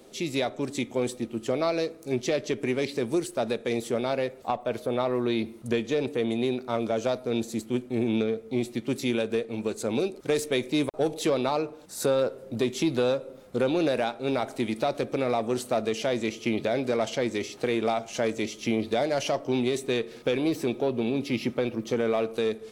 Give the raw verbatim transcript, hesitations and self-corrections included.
decizia Curții Constituționale în ceea ce privește vârsta de pensionare a personalului de gen feminin angajat în, institu- în instituțiile de învățământ, respectiv opțional să decidă rămânerea în activitate până la vârsta de șaizeci și cinci de ani, de la șaizeci și trei la șaizeci și cinci de ani, așa cum este permis în Codul Muncii și pentru celelalte